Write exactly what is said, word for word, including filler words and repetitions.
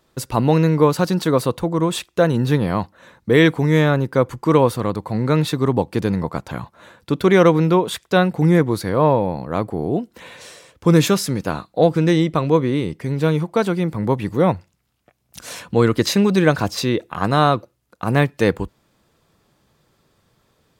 그래서 밥 먹는 거 사진 찍어서 톡으로 식단 인증해요. 매일 공유해야 하니까 부끄러워서라도 건강식으로 먹게 되는 것 같아요. 도토리 여러분도 식단 공유해보세요. 라고 보내주셨습니다. 어, 근데 이 방법이 굉장히 효과적인 방법이고요. 뭐 이렇게 친구들이랑 같이 안 하, 안 할 때 보통